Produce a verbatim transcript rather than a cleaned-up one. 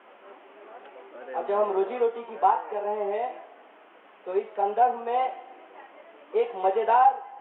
और जब हम रोजी रोटी की बात कर रहे हैं तो इस संदर्भ में एक मजेदार